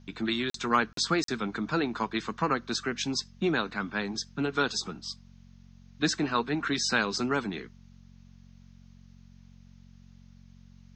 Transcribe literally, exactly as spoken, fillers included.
It can be used to write persuasive and compelling copy for product descriptions, email campaigns, and advertisements. This can help increase sales and revenue.